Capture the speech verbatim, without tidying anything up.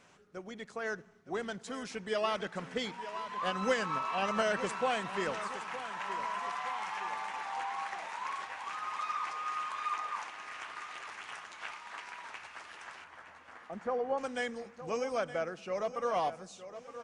that we declared women, too, should be allowed to compete and win on America's playing fields. Until a woman named Lilly Ledbetter showed up at her office